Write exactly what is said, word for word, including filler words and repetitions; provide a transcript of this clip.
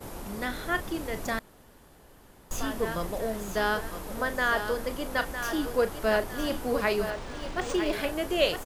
ꯅꯍꯥꯛꯀꯤ ꯅꯆꯥ ꯁꯤꯒꯨꯝꯕ ꯃꯑꯣꯡꯗ ꯃꯅꯥꯇꯣꯟꯗꯒꯤ ꯅꯞꯊꯤ ꯀꯣꯠꯄ ꯂꯦꯞꯄꯨ ꯍꯥꯏꯌꯨ꯫ ꯃꯁꯤ ꯍꯩꯅꯗꯦ꯫